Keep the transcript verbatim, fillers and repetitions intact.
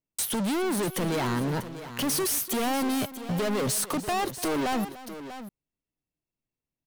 studioso italiano che sostiene di aver scoperto la